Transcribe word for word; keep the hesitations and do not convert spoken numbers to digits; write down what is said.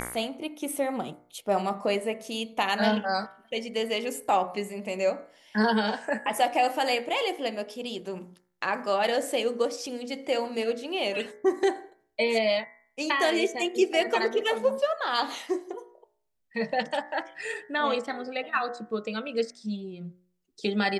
sempre quis ser mãe. Tipo, é uma coisa que tá na minha Aham, lista de desejos tops, entendeu? aham. Aí só que aí eu falei pra ele, eu falei, meu querido, agora eu sei o gostinho de ter o meu dinheiro. É, Então a cara, gente isso é, tem que isso ver é como que vai maravilhoso. funcionar. Não, isso é muito legal. Tipo, eu tenho amigas que, que os maridos